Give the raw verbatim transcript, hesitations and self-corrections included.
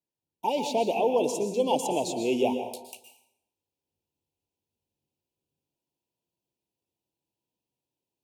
Aisha da Auwal sun jima suna soyayya.